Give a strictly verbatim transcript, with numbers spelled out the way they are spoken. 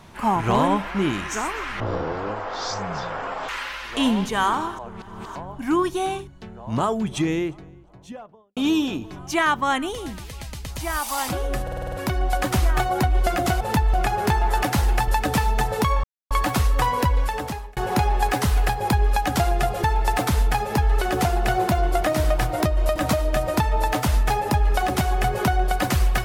کاغذ نیست. اینجا روی موج جوانی جوانی جوانی